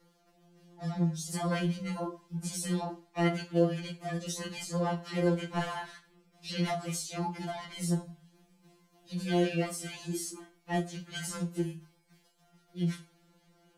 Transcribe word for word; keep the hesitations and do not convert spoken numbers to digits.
São évidemment différents à déplorer l'état de sa maison après le départ. J'ai l'impression que dans la maison, il y a eu un séisme à déplaisanter. Il